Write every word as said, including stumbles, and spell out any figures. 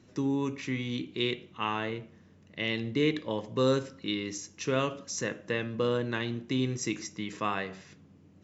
two three eight I and date of birth is twelve September nineteen sixty five.